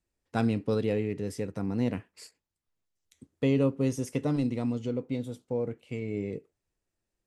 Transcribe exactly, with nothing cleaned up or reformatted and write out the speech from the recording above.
también podría vivir de cierta manera. Pero pues es que también, digamos, yo lo pienso es porque